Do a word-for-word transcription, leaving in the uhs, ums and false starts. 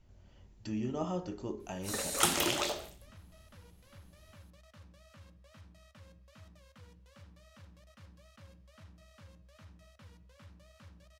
Do you know how to cook Ayam Kartini?